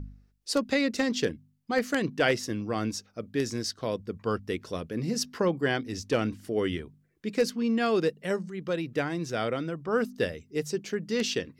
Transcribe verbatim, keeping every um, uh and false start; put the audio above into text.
So pay attention. My friend Dyson runs a business called The Birthday Club, and his program is done for you because we know that everybody dines out on their birthday. It's a tradition.